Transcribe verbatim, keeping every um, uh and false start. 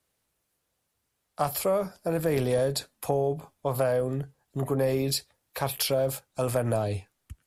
Athro anifeiliaid pob o fewn yn gwneud cartref elfennau.